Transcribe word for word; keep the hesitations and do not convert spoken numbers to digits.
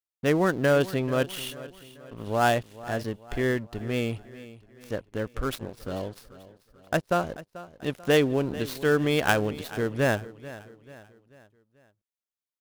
They weren't noticing much of life as it appeared to me, except their personal selves. I thought if they wouldn't disturb me, I wouldn't disturb them.